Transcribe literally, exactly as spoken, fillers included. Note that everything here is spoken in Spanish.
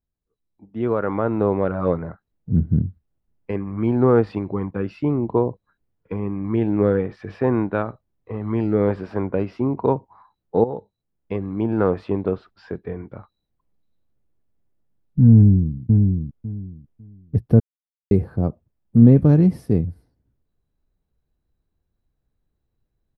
Diego Armando Maradona. Ujú. En mil novecientos cincuenta y cinco, en mil novecientos sesenta, en mil novecientos sesenta y cinco o en mil novecientos setenta. Mm, mm, mm, mm. Esta deja, me parece